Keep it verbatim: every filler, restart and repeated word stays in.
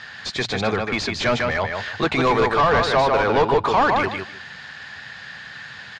It's just, just another, another piece, piece of junk, junk mail. mail. Looking, Looking over the card, I saw that a local car dealer